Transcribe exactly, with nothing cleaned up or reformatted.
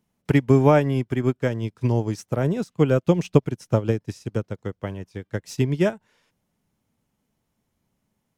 пребывании и привыкании к новой стране, сколь о том, что представляет из себя такое понятие, как семья.